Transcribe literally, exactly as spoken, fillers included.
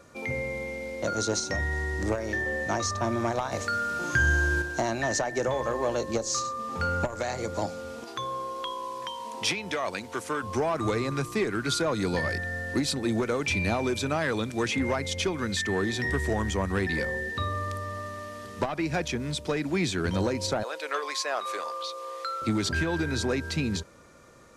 It was just a very nice time in my life. And as I get older, well, it gets more valuable. Jean Darling preferred Broadway and the theater to celluloid. Recently widowed, she now lives in Ireland, where she writes children's stories and performs on radio. Bobby Hutchins played Weezer in the late silent and early sound films. He was killed in his late teens